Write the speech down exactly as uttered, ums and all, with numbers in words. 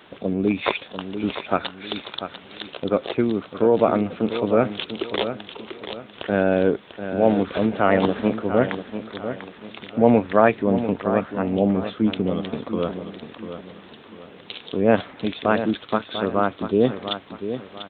unleashed, unleashed pack. I've got two with crowbar on the front cover. Uh, one with Entei on the front cover. One with Raikou on the front cover, and one with Suicune on the front cover. So yeah, these five booster packs survived today.